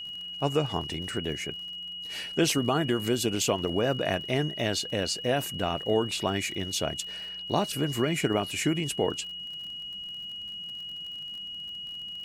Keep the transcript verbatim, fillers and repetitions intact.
of the hunting tradition. This reminder, visit us on the web at N S S F dot org slash insights. Lots of information about the shooting sports.